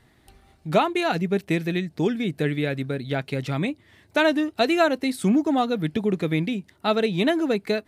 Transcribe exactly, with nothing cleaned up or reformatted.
Gambia அதிபர் தேர்தலில் தோல்வியை தழுவிய அதிபர் யாக்கியா ஜாமே தனது அதிகாரத்தை சுமூகமாக விட்டுக் கொடுக்க வேண்டி அவரை இணங்க வைக்க